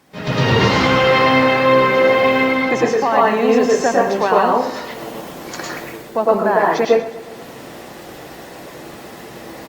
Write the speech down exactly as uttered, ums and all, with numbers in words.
This is Fine News at seven twelve. Welcome back.